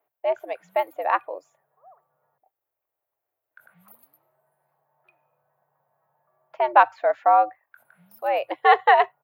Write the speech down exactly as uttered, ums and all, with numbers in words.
There's some expensive apples. Ten bucks for a frog. Sweet.